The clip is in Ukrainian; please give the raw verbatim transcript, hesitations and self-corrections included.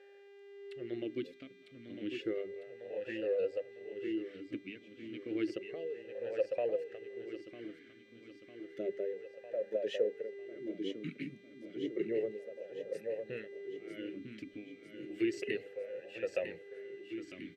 Ну, мабуть, в Тартар, тому що вони запхали, типу, як вони когось запхали, вони запхали в там, когось запхали в там, когось запхали в там. Так, так, буде ще окремо, буде ще окремо. Взагалі про нього не знаю, про нього не знаю. Типу, вислів, що там, що там.